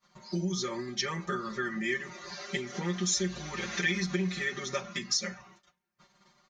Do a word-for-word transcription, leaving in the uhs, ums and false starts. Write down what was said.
Usa um jumper vermelho enquanto segura três brinquedos da Pixar.